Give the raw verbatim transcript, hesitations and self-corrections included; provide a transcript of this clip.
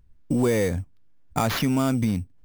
Well, as human being